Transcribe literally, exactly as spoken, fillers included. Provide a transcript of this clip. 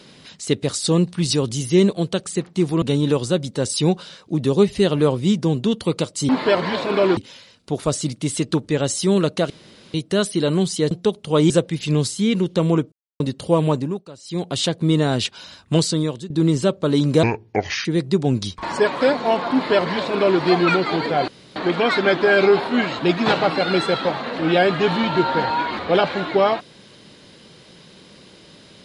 Ces personnes, plusieurs dizaines, ont accepté volontairement de gagner leurs habitations ou de refaire leur vie dans d'autres quartiers. Le... Pour faciliter cette opération, la Caritas et l'Annonciation ont octroyé des appuis financiers, notamment le paiement de trois mois de location à chaque ménage. Monseigneur Dieudonné Zapalainga, archevêque de Bangui. Certains ont tout perdu, sont dans le dénuement total. Le grand chemin était un refuge. L'église n'a pas fermé ses portes. Il y a un début de paix. Voilà pourquoi